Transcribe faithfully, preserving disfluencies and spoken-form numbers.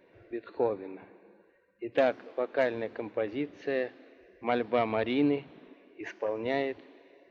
Бетховена. Итак, вокальная композиция «Мольба Марины» исполняет